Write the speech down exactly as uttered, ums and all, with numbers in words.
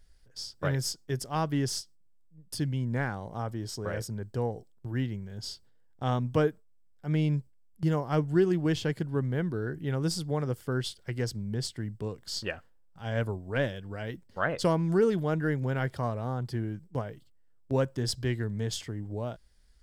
this. Right. And it's it's obvious to me now, obviously, right. as an adult reading this. Um, but I mean, you know, I really wish I could remember, you know, this is one of the first, I guess, mystery books yeah. I ever read, right? Right. So I'm really wondering when I caught on to like what this bigger mystery was.